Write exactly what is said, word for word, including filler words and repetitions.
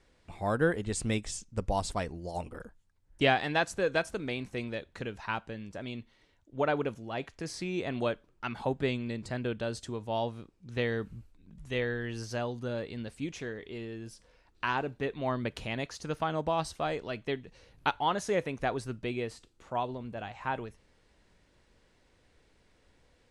harder. It just makes the boss fight longer. Yeah, and that's the that's the main thing that could have happened. I mean, what I would have liked to see, and what I'm hoping Nintendo does to evolve their their Zelda in the future, is add a bit more mechanics to the final boss fight. Like, they're honestly, I think that was the biggest problem that I had with